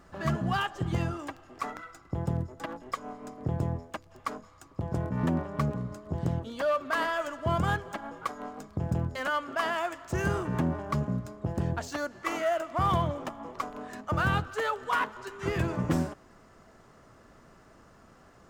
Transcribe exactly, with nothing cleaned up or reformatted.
Been watching you. You're a married woman, and I'm married too. I should be at home. I'm out there watching you.